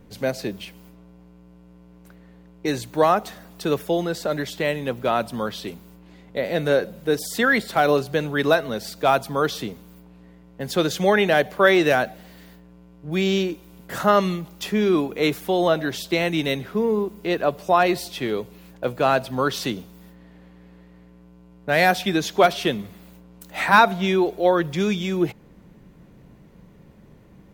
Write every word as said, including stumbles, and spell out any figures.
This message is brought to the fullness understanding of God's mercy. And the, the series title has been Relentless, God's Mercy. And so this morning I pray that we come to a full understanding and who it applies to of God's mercy. And I ask you this question: have you or do you